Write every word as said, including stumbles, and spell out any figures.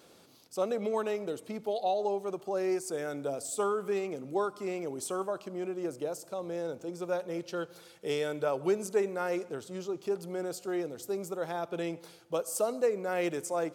Sunday morning, there's people all over the place and uh, serving and working, and we serve our community as guests come in and things of that nature. And uh, Wednesday night, there's usually kids ministry and there's things that are happening. But Sunday night, it's like